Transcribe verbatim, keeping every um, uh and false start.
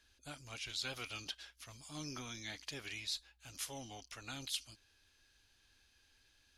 That much is evident from ongoing activities and formal pronouncement.